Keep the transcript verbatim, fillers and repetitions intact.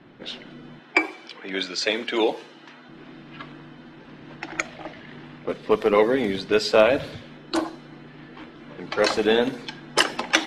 Use the same tool, but flip it over, use this side, and press it in